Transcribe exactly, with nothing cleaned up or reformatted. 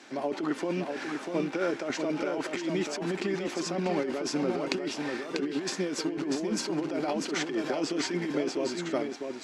Im Auto gefunden und äh, da stand drauf, geh nicht zur Mitgliederversammlung, ich weiß nicht mehr wirklich, wir wissen jetzt, wo du wohnst und wo dein Auto steht. Ja, so sinngemäß war das gestanden.